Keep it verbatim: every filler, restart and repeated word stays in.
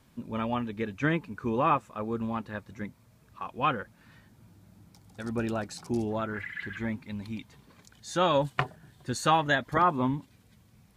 when I wanted to get a drink and cool off, I wouldn't want to have to drink hot water. Everybody likes cool water to drink in the heat. So, to solve that problem,